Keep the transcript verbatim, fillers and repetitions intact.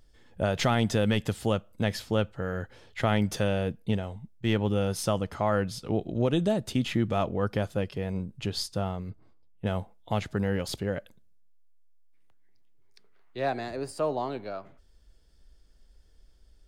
uh, trying to make the flip next flip or trying to, you know, be able to sell the cards. What did that teach you about work ethic and just, um, you know, entrepreneurial spirit? Yeah, man, it was so long ago.